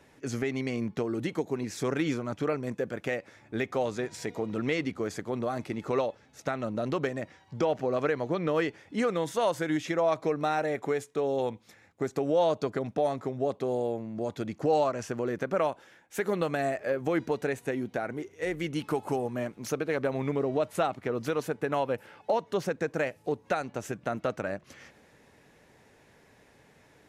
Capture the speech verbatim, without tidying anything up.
svenimento. Lo dico con il sorriso naturalmente, perché le cose, secondo il medico e secondo anche Nicolò, stanno andando bene. Dopo l'avremo con noi. Io non so se riuscirò a colmare questo, questo vuoto, che è un po' anche un vuoto, un vuoto di cuore, se volete, però secondo me eh, voi potreste aiutarmi, e vi dico come. Sapete che abbiamo un numero WhatsApp che è lo zero sette nove otto sette tre otto zero sette tre.